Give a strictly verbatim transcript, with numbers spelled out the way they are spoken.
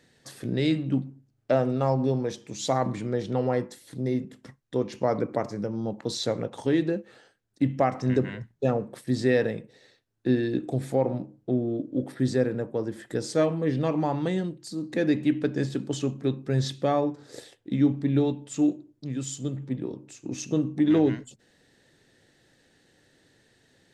definido em algumas tu sabes, mas não é definido porque todos podem partir da mesma posição na corrida e partem da Uhum. posição que fizerem eh, conforme o, o que fizerem na qualificação, mas normalmente cada equipa tem sempre o seu piloto principal e o piloto e o segundo piloto. O segundo Uhum. piloto